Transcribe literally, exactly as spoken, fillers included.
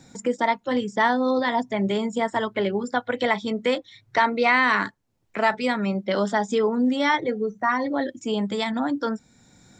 que estar actualizado a las tendencias, a lo que le gusta, porque la gente cambia rápidamente. O sea, si un día le gusta algo, al siguiente ya no. Entonces